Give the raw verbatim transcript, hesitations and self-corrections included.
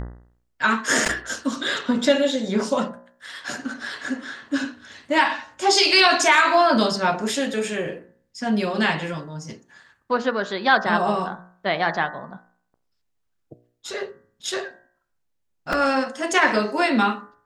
啊，我真的是疑惑。对呀，它是一个要加工的东西吧？不是，就是像牛奶这种东西。不是不是要哦加工的，哦，对，要加工的。这这呃，它价格贵吗？